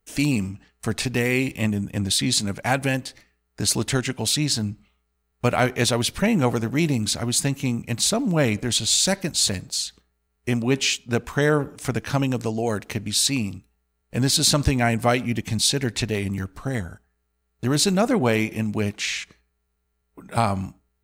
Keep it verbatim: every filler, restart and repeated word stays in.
theme for today and in, in the season of Advent, this liturgical season. But I, as I was praying over the readings, I was thinking in some way there's a second sense in which the prayer for the coming of the Lord could be seen. And this is something I invite you to consider today in your prayer. There is another way in which um,